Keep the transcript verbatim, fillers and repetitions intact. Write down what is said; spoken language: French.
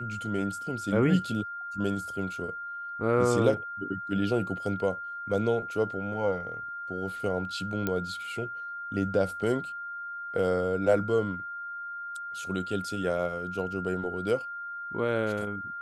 plus du tout mainstream, c'est Bah lui oui, qui l'a rendu mainstream, tu vois. ouais, Et c'est ouais, là ouais. que, que les gens ils comprennent pas. Maintenant, tu vois, pour moi, euh, pour refaire un petit bond dans la discussion, les Daft Punk, euh, l'album sur lequel, tu sais, il y a Giorgio by Moroder, je trouve Ouais,